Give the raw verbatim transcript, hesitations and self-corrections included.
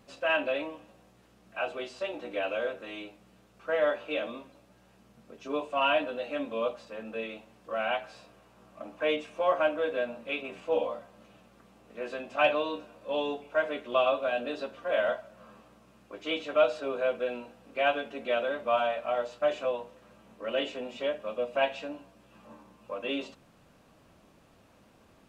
Standing as we sing together the prayer hymn, which you will find in the hymn books in the racks on page four hundred eighty-four. It is entitled, O Perfect Love, and is a prayer which each of us who have been gathered together by our special relationship of affection for these